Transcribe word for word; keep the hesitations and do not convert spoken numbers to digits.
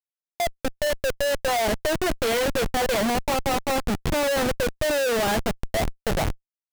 都是别人给他脸上画画画很漂亮的动物啊什么的，对吧？